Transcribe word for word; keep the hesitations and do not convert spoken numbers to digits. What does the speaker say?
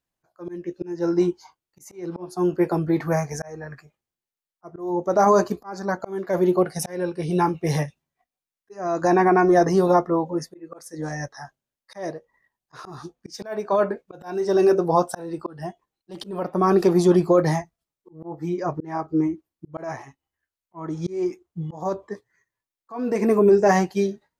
Comment इतना जल्दी किसी एल्बम सॉन्ग पे कंप्लीट हुआ है खेसारी लाल के। आप लोगों को पता होगा कि पाँच लाख कमेंट का भी रिकॉर्ड खेसारी लाल के ही नाम पे है। गाना का नाम याद ही होगा आप लोगों को, इस पे रिकॉर्ड से जो आया था। खैर पिछला रिकॉर्ड बताने चलेंगे तो बहुत सारे रिकॉर्ड हैं, लेकिन वर्तमान के भी जो रिकॉर्ड हैं वो भी अपने आप में बड़ा है। और ये बहुत कम देखने को मिलता है कि